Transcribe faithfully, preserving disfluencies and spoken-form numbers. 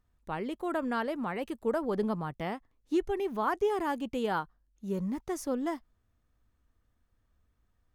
பள்ளிக்கூடம்னாலே மழைக்கு கூட ஒதுங்க மாட்ட, இப்ப நீ வாத்தியார் ஆகிட்டியா? என்னத்த சொல்ல?